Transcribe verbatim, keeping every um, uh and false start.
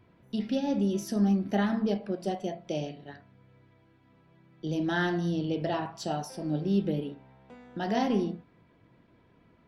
I piedi sono entrambi appoggiati a terra. Le mani e le braccia sono liberi, magari